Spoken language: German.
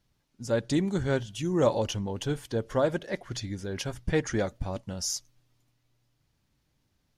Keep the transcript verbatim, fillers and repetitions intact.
Seitdem gehört Dura Automotive der Private-Equity-Gesellschaft Patriarch Partners.